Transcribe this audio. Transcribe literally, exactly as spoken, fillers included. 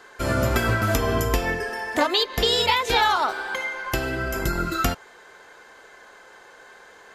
とみっぴーラジオ。